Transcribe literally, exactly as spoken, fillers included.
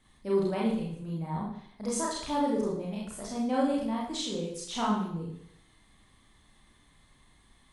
They will do anything for me now, and are such clever little mimics that I know they can act the charades charmingly.